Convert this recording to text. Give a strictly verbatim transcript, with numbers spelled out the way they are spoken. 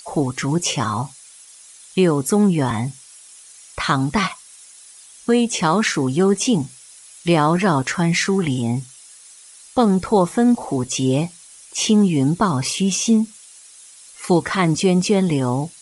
虎竹桥，柳宗元，唐代。危桥属幽静，缭绕穿疏林。迸拓分苦节，青云抱虚心。俯看涓涓流，